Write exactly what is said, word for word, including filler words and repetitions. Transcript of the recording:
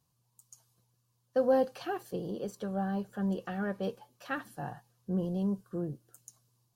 The word "Kafi" is derived from the Arabic "Kafa", meaning "group".